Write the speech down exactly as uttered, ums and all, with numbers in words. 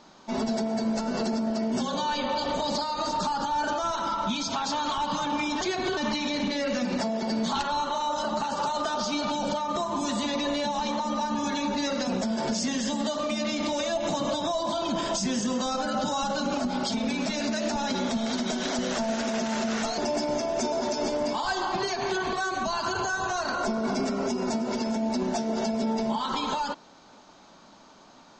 Толайыпты қосамыз қатарына, ешқашан ат өлмейді кепті дегендердің қара бауыр қасқалдақ желтоқсан боп өзегіне айналған өлеңдердің жүз жылдық мерейтойы құтты болсын, жүз жылда бір туатын кемеңгердің ай. Ай білек түртқан батырдан бар ақиқат